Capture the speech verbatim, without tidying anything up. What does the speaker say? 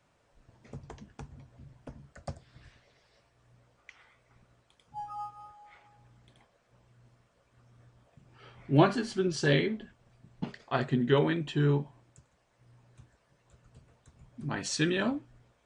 Once it's been saved, I can go into my Simio